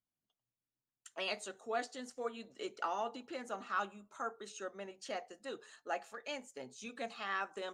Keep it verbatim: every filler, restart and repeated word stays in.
answer questions for you. It all depends on how you purpose your mini chat to do. Like, for instance, you can have them